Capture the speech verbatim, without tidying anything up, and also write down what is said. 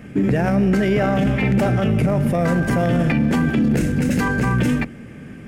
Down the yard, but I can't find time.